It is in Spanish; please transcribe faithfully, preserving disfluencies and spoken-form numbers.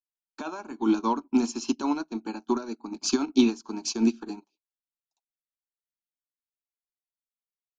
Cada regulador necesita una temperatura de conexión y desconexión diferente.